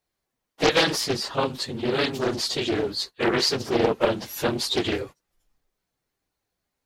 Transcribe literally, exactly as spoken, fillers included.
Evans is home to New England Studios, a recently opened film studio.